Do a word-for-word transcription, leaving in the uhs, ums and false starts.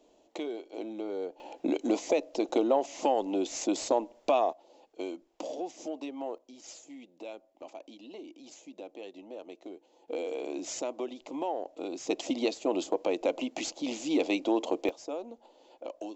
que le, le, le fait que l'enfant ne se sente pas euh, profondément issu d'un, enfin il est issu d'un père et d'une mère, mais que euh, symboliquement euh, cette filiation ne soit pas établie puisqu'il vit avec d'autres personnes, euh,